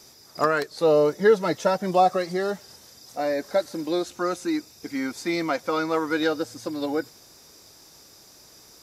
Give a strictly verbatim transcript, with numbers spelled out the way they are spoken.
All right, so here's my chopping block right here. I've cut some blue spruce. If you've seen my felling lever video, this is some of the wood